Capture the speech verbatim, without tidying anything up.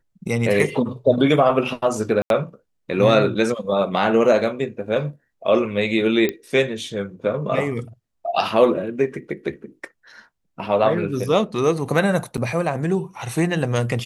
يعني يعني تحس. كنت كان بيجي معاه بالحظ كده، فاهم؟ اللي هو مم. لازم ابقى معاه الورقه جنبي، انت فاهم؟ اول لما يجي يقول لي فينش هيم، فاهم؟ أح- ايوه احاول تك تك تك تك تك، احاول اعمل ايوه الفينش. بالظبط بالظبط. وكمان انا كنت بحاول اعمله حرفيا لما ما كانش